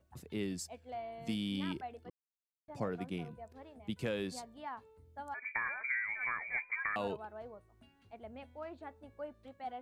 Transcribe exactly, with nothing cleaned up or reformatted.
is the part of the game, because